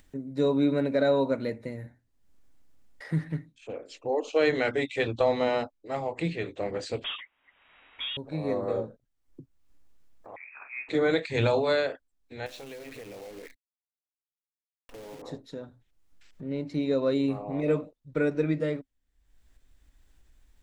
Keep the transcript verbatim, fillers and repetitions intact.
जो भी मन करा वो कर लेते हैं। स्पोर्ट्स भाई मैं भी खेलता हूँ। मैं मैं हॉकी खेलता हूँ वैसे। हॉकी खेलते हो? और कि मैंने खेला हुआ है, नेशनल लेवल खेला हुआ है। अच्छा तो अच्छा। नहीं ठीक है भाई, मेरा हाँ। ब्रदर भी था एक।